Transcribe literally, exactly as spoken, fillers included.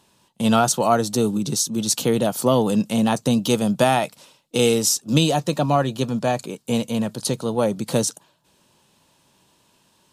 You know, that's what artists do. We just we just carry that flow. And, and I think giving back is me. I think I'm already giving back in, in a particular way because